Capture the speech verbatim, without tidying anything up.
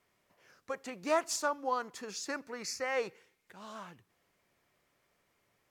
But to get someone to simply say, God,